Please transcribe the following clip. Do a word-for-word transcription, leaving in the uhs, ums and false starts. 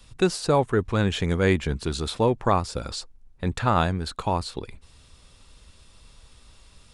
This self-replenishing of agents is a slow process, and time is costly.